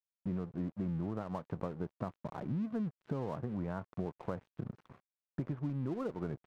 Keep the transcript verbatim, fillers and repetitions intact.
you know, they, they know that much about this stuff. But even so, I think we ask more questions because we know that we're going to